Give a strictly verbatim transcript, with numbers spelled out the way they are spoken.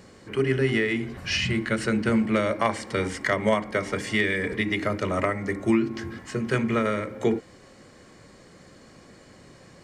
Turile ei și că se întâmplă astăzi ca moartea să fie ridicată la rang de cult, se întâmplă cu